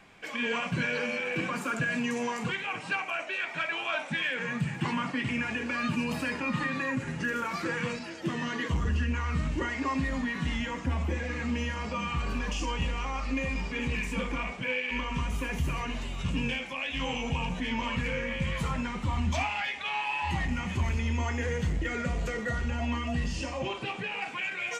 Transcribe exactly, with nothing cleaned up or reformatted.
Big up Shabba Baker, the whole team. Mama fit in the Benz, no cycle for them. Drill a pen, mama the original. Right now me with the your copy. Me a God, make sure you have me finish your copy. Mama said son, never you up in money. Son a come to I go. Not funny money. You love the girl that mommy show. Put up your hand.